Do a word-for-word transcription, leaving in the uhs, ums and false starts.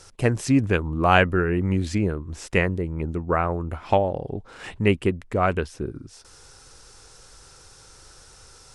can see them, library, museum, standing in the round hall, naked goddesses.